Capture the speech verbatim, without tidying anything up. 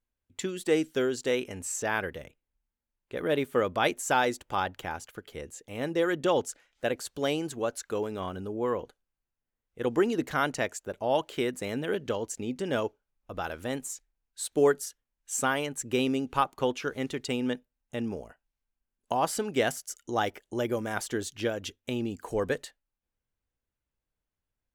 Tuesday, Thursday, and Saturday. Get ready for a bite-sized podcast for kids and their adults that explains what's going on in the world. It'll bring you the context that all kids and their adults need to know about events, sports, science, gaming, pop culture, entertainment, and more. Awesome guests like LEGO Masters judge Amy Corbett,